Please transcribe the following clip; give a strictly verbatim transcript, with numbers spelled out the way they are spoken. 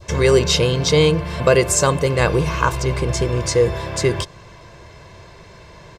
really changing, but it's something that we have to continue to to